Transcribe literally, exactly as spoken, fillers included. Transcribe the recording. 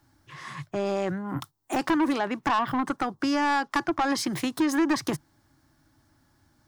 Ε, έκανα δηλαδή πράγματα τα οποία κάτω από άλλες συνθήκες δεν τα σκεφτόμουν.